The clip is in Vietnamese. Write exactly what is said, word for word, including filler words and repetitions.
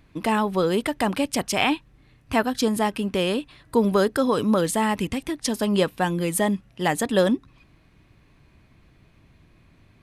cao với các cam kết chặt chẽ. Theo các chuyên gia kinh tế, cùng với cơ hội mở ra thì thách thức cho doanh nghiệp và người dân là rất lớn.